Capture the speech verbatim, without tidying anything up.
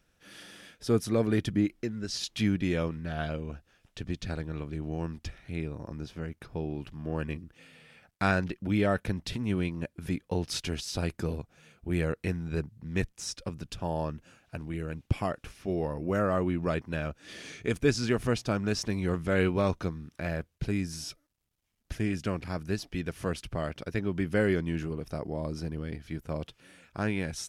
So it's lovely to be in the studio now, to be telling a lovely warm tale on this very cold morning. And we are continuing the Ulster cycle. We are in the midst of the Táin, and we are in part four. Where are we right now? If this is your first time listening, you're very welcome. Uh, please, please don't have this be the first part. I think it would be very unusual if that was, anyway, if you thought, ah yes,